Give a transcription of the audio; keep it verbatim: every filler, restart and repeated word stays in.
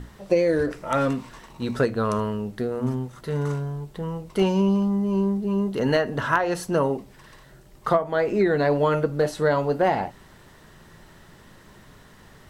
There, um, you play gong, doom, doom, doom, ding, ding, ding, and that highest note caught my ear, and I wanted to mess around with that.